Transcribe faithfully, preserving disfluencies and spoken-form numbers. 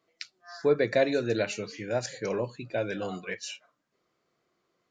Fue becario de la Sociedad Geológica de Londres.